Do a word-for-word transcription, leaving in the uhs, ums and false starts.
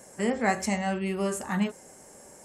Raj channel viewers அனை